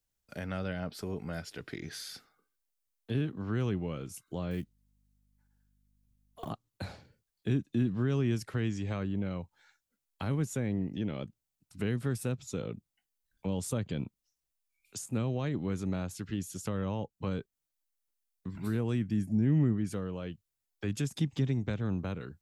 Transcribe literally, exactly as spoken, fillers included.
another absolute masterpiece. It really was. Like, uh, it it really is crazy how, you know, I was saying, you know, the very first episode, well, second, Snow White was a masterpiece to start it all, but really these new movies are like, they just keep getting better and better.